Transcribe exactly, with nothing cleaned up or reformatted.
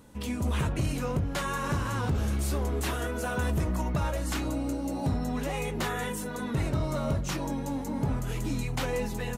You happy or not? Sometimes all I think about is you. Late nights in the middle of June, he waves been